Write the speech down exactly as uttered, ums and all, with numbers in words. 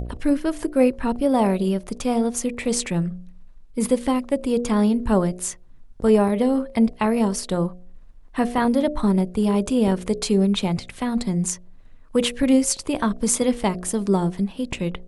A proof of the great popularity of the tale of Sir Tristram is the fact that the Italian poets, Boiardo and Ariosto, have founded upon it the idea of the two enchanted fountains, which produced the opposite effects of love and hatred.